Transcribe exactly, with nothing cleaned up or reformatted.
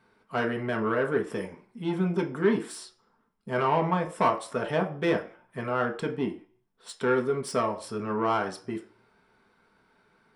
I remember everything, even the griefs, and all my thoughts that have been and are to be stir themselves and arise before